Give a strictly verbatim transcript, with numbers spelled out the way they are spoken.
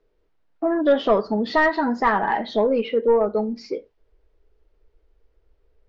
空着手从山上下来，手里却多了东西。